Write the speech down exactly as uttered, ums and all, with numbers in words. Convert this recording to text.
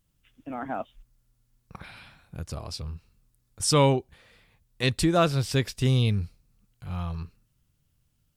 in our house. That's awesome. So in two thousand sixteen, um,